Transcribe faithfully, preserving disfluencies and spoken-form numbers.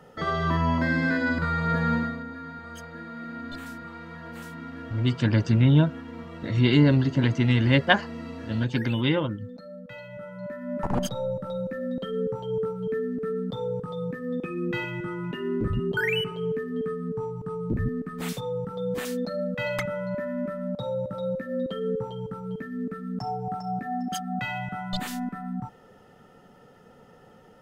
أمريكا اللاتينية. هي إيه أمريكا اللاتينية اللي هي تحت أمريكا الجنوبية ولا؟